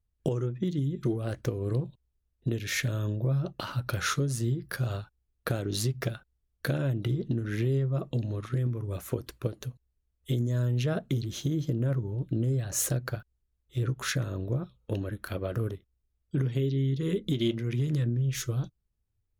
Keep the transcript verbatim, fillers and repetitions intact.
Orubiri rwa tooro nirushangwa aha kashozi ka Karuziga kandi nirureeba omu rurembo rwa Fort Portal. Enyanja eri haihi narwo n'eya Saka erikushangwa omuri Kabarore. Ruheriire eirindiro ry'enyamaishwa